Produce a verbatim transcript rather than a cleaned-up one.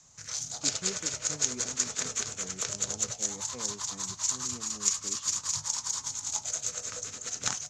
He served as Treasury Undersecretary for Monetary Affairs during the Carney administration.